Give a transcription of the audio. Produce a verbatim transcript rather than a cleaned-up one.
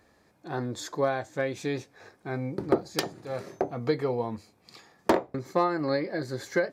and square faces, and that's just a, a bigger one. And finally, as the stretch